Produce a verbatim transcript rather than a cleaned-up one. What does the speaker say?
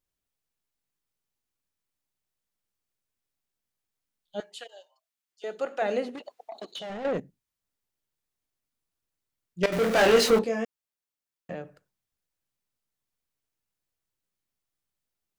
अच्छा, जयपुर पैलेस भी तो बहुत अच्छा है। जयपुर पैलेस हो क्या है आप?